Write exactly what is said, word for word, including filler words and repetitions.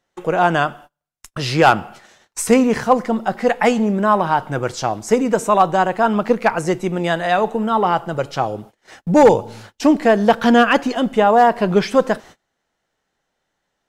قورئانە ژیان سەیری خەڵکم ئەکرد عەینی مناڵە هاتنە بەرچاوم سەیری دەسەڵاتدارەکان مەکرد کە عەزەتی منیان ئەیا وەکو مناڵە هاتنە بەرچاوم بۆ چونکە لە قەناعەتی ئەم پیاوەیە کە گەشتۆتە